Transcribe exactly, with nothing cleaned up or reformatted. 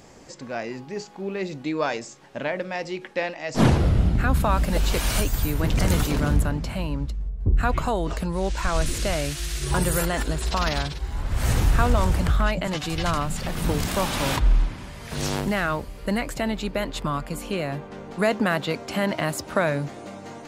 Guys, this coolest device, Red Magic ten S. How far can a chip take you when energy runs untamed? How cold can raw power stay under relentless fire? How long can high energy last at full throttle? Now, the next energy benchmark is here, Red Magic ten S Pro.